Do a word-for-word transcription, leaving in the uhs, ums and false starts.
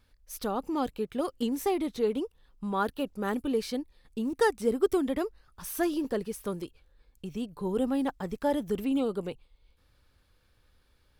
Stock మార్కెట్లో insider trading, market manipulation ఇంకా జరుగుతుండడం అసహ్యం కలిగిస్తోంది. ఇది ఘోరమైన అధికార దుర్వినియోగమే.